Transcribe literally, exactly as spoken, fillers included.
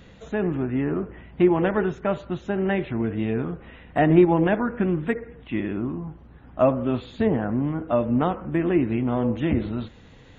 sins with you. He will never discuss the sin nature with you. And He will never convict you of the sin of not believing on Jesus